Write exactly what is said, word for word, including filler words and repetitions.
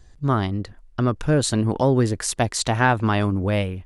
Mind, I'm a person who always expects to have my own way.